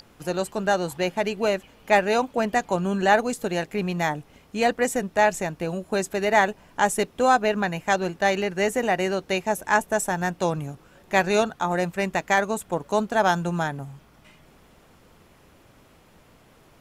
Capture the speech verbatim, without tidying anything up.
De los condados Béjar y Webb, Carreón cuenta con un largo historial criminal y al presentarse ante un juez federal aceptó haber manejado el tráiler desde Laredo, Texas hasta San Antonio. Carreón ahora enfrenta cargos por contrabando humano.